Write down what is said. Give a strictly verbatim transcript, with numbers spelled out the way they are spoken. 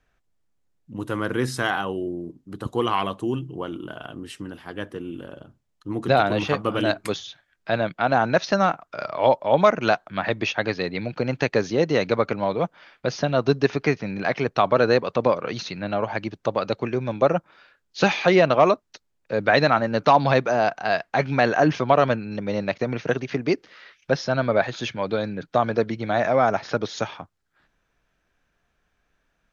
متمرسة او بتاكلها على طول، ولا مش من الحاجات اللي ممكن لا انا تكون شايف، محببة انا ليك؟ بص، انا انا عن نفسي انا ع- عمر لا ما احبش حاجه زي دي. ممكن انت كزياد يعجبك الموضوع، بس انا ضد فكره ان الاكل بتاع بره ده يبقى طبق رئيسي، ان انا اروح اجيب الطبق ده كل يوم من بره. صحيا غلط، آه، بعيدا عن ان طعمه هيبقى آه، اجمل الف مره من من انك تعمل الفراخ دي في البيت. بس انا ما بحسش موضوع ان الطعم ده بيجي معايا قوي على حساب الصحه.